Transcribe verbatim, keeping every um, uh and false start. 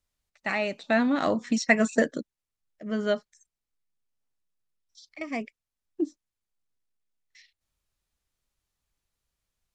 ساعات فاهمة، او مفيش حاجة سقطت. بالظبط. اي حاجة.